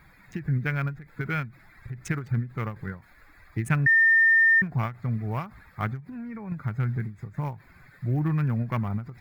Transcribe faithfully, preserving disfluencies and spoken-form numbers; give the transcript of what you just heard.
같이 등장하는 책들은 대체로 재밌더라고요. 예상 과학 정보와 아주 흥미로운 가설들이 있어서 모르는 용어가 많아서